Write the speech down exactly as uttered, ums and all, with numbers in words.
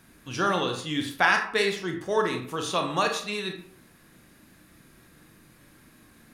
journalists use fact-based reporting for some much-needed